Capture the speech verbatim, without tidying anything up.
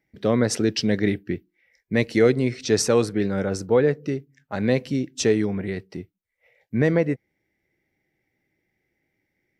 simptome slične gripi. Neki od njih će se ozbiljno razboljeti, a neki će i umrijeti. Nemeditativno